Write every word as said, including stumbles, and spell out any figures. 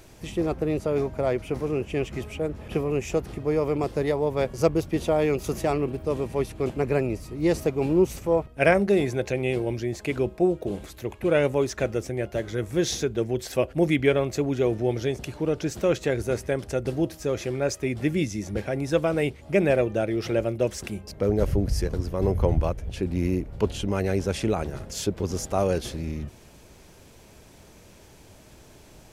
Praktycznie na terenie całego kraju, przewożąc ciężki sprzęt, przewożąc środki bojowe, materiałowe, zabezpieczając socjalno-bytowe wojsko na granicy. Jest tego mnóstwo. Rangę i znaczenie łomżyńskiego pułku w strukturach wojska docenia także wyższe dowództwo, mówi biorący udział w łomżyńskich uroczystościach zastępca dowódcy osiemnastej Dywizji Zmechanizowanej generał Dariusz Lewandowski. Spełnia funkcję tak zwaną kombat, czyli podtrzymania i zasilania. Trzy pozostałe, czyli